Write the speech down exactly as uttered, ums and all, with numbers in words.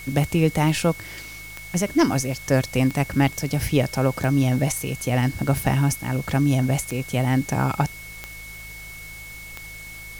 betiltások, ezek nem azért történtek, mert hogy a fiatalokra milyen veszélyt jelent, meg a felhasználókra milyen veszélyt jelent a, a